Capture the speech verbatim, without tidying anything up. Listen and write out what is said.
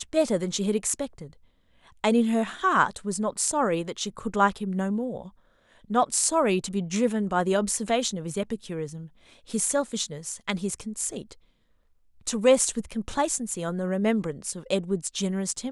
better than she had expected, and in her heart was not sorry that she could like him no more, not sorry to be driven by the observation of his epicurism, his selfishness, and his conceit, to rest with complacency on the remembrance of Edward's generous temper.